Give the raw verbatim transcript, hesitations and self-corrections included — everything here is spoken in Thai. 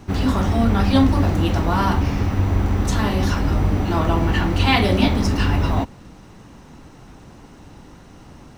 พี่ขอโทษเนาะที่ต้องพูดแบบนี้แต่ว่าใช่ค่ะเราเราลองมาทำแค่เดือนนี้เดือนสุดท้ายพอ